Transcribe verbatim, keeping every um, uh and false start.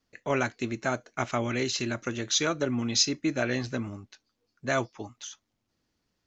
o l'activitat afavoreixi la projecció del municipi d'Arenys de Munt: deu punts.